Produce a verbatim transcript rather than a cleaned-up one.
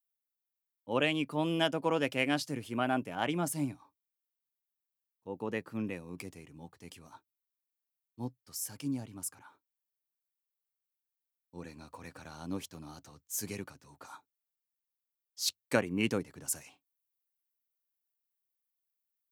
俺にこんなところで怪我してる暇なんてありませんよ。ここで訓練を受けている目的はもっと先にありますから。俺がこれからあの人の後を継げるかどうか、しっかり見といてください。